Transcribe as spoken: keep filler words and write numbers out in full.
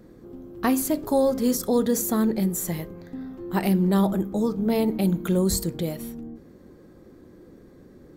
Isaac called his oldest son and said, I am now an old man and close to death.